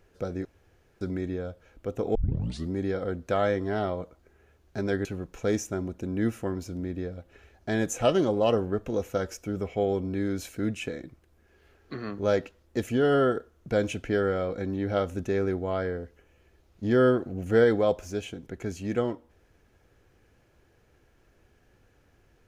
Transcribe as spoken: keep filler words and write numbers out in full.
by the the media, but the old forms of media are dying out, and they're going to replace them with the new forms of media. And it's having a lot of ripple effects through the whole news food chain. Mm-hmm. Like, if you're Ben Shapiro and you have the Daily Wire, you're very well positioned because you don't